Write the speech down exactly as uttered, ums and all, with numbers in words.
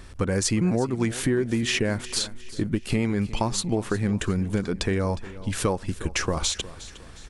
But as he mortally feared these shafts, it became impossible for him to invent a tale he felt he could trust.